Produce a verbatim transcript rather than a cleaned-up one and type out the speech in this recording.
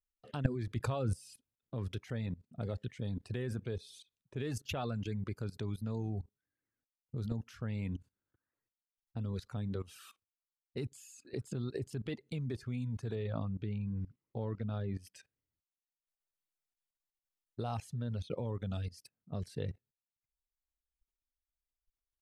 And it was because of the train. I got the train. Today's a bit, today's challenging because there was no, there was no train. And it was kind of, it's, it's a, it's a bit in between today on being organized, last minute organized, I'll say.